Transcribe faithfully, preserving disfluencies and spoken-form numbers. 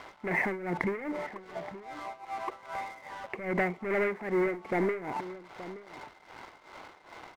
Lasciamo la prima. Ok, dai, non la voglio fare niente, la mia.